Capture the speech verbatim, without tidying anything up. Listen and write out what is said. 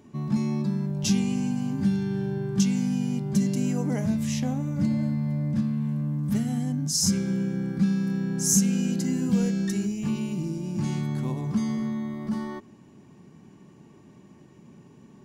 G, G to D over F sharp, then C, C to a